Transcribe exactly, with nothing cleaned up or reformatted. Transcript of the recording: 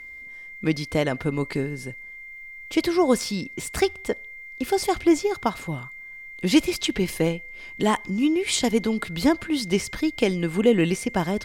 me dit-elle un peu moqueuse. « Tu es toujours aussi stricte. Il faut se faire plaisir parfois. » J'étais stupéfait. La nunuche avait donc bien plus d'esprit qu'elle ne voulait le laisser paraître